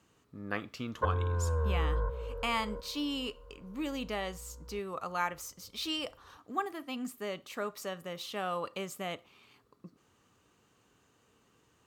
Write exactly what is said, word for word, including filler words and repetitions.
nineteen twenties. Yeah. And she really does do a lot of... She... One of the things, the tropes of the show is that